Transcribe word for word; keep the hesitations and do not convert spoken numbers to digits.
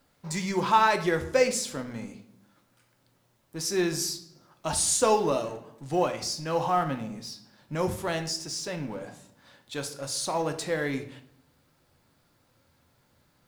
Do you hide your face from me? This is a solo voice, no harmonies, no friends to sing with, just a solitary